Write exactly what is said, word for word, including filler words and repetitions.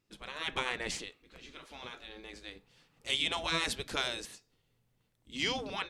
But I ain't buying that shit because you're gonna fall out there the next day. And you know why? It's because you want